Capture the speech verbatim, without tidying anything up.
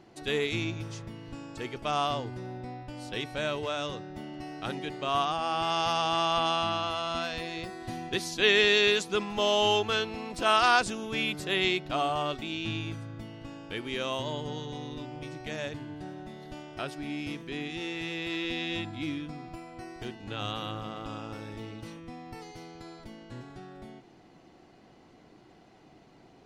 Stage, take a bow, say farewell and goodbye. This is the moment as we take our leave. May we all meet again as we bid you good night.